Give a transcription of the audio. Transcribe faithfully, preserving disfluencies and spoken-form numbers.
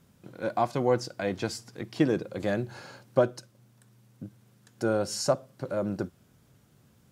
Uh, afterwards, I just uh, kill it again. But the sub, um, the